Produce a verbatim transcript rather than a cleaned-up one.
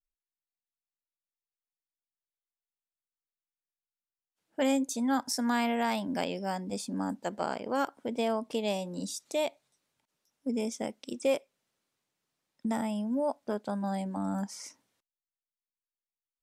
フレンチのスマイルラインが歪んでしまった場合は、筆をきれいにして、筆先でラインを整えます。